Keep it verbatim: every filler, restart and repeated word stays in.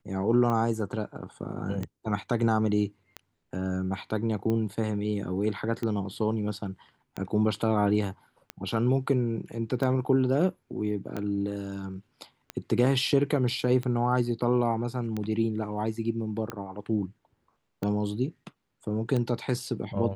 يعني اقول له انا عايز اترقى، مم. فانت محتاجني اعمل ايه؟ آه، محتاجني اكون فاهم ايه، او ايه الحاجات اللي ناقصاني مثلا اكون بشتغل عليها. عشان ممكن انت تعمل كل ده ويبقى ال- اتجاه الشركة مش شايف ان هو عايز يطلع مثلا مديرين، لا هو عايز يجيب من بره على طول. فاهم قصدي؟ فممكن انت تحس باحباط اه